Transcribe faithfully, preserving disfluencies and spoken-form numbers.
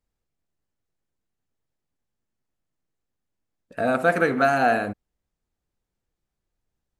انا فاكرك بقى.